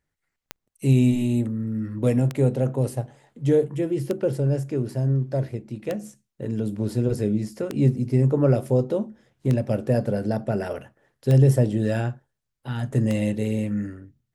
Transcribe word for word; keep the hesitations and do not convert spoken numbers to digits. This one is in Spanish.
Y mm, bueno, ¿qué otra cosa? Yo, yo he visto personas que usan tarjeticas, en los buses los he visto, y, y tienen como la foto y en la parte de atrás la palabra. Entonces les ayuda a tener, em,